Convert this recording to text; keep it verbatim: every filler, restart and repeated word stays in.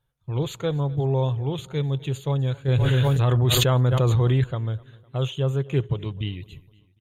Лускаємо було, лускаємо ті соняхи з гарбузцями та з горіхами, аж язики подубіють.